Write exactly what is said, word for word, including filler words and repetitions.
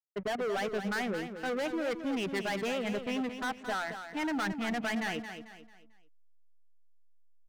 The Double Life of Miley, a regular teenager by day and a famous pop star, Hannah Montana by night.